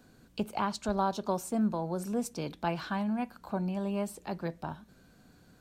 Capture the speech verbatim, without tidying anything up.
Its astrological symbol was listed by Heinrich Cornelius Agrippa.